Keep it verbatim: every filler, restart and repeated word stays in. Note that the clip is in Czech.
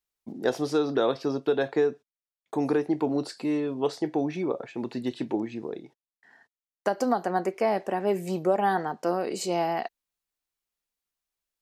já jsem se dále chtěl zeptat, jaké konkrétní pomůcky vlastně používáš, nebo ty děti používají. Tato matematika je právě výborná na to, že